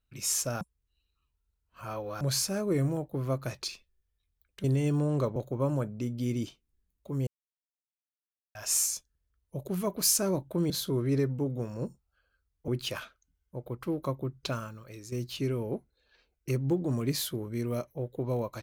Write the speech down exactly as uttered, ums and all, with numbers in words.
Ssaawa awa mu ssaawa emu okuva kati n'emu nga bw'okuba mu ddigiri kkumi okuva ku ssaawa kkumi suubira ebbugumu bukya okutuuka ku ttaano ez'ekiro ebbugumu lisuubirwa okuba wakati